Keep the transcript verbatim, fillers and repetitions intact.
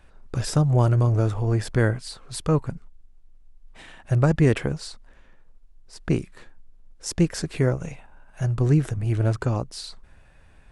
by some one among those holy spirits was spoken, and by Beatrice, "Speak, speak securely, and believe them even as gods."